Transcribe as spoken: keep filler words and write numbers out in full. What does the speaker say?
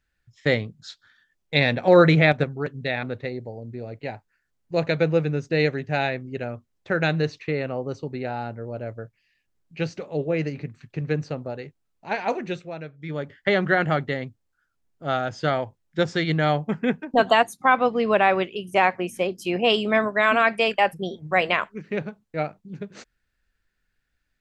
things and already have them written down the table and be like, yeah, look, I've been living this day every time, you know, turn on this channel, this will be on or whatever. Just a way that you could convince somebody. I, I would just want to be like, hey, I'm Groundhog Day. Uh, so just so you know. No, that's probably what I would exactly say to you. Hey, you remember Groundhog Day? That's me right now. Yeah. Yeah.